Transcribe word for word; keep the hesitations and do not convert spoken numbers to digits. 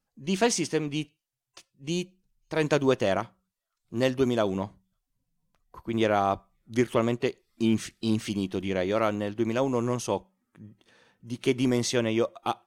di file system di, di trentadue tera nel duemilauno, quindi era virtualmente inf- infinito direi. Ora nel duemilauno non so di che dimensione io a-